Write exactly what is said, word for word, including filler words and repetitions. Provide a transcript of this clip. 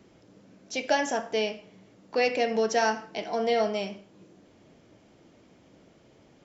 Chicken Satay Kueh Kemboja and Ondeh Ondeh